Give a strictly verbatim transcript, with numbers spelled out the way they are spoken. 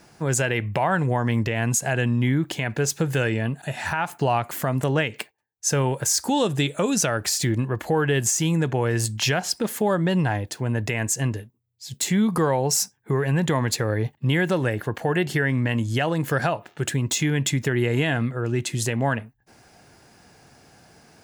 was at a barn warming dance at a new campus pavilion a half block from the lake. So a School of the Ozarks student reported seeing the boys just before midnight when the dance ended. So two girls who were in the dormitory near the lake reported hearing men yelling for help between two and two thirty a.m. early Tuesday morning.